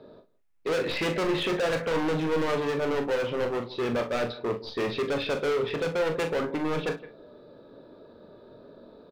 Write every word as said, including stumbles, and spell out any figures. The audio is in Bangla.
এবার সে তো নিশ্চয়ই তার একটা অন্য জীবনও আছে যেখানে ও পড়াশোনা করছে বা কাজ করছে, সেটার সাথে সেটা তো ওকে কন্টিনিউয়াস